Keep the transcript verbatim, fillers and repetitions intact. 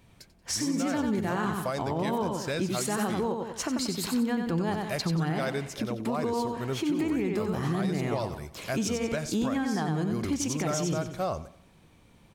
승진합니다. 오, 입사하고 삼십삼 년 동안 정말 기쁘고 힘든 일도 많았네요. 이제 이 년 남은 퇴직까지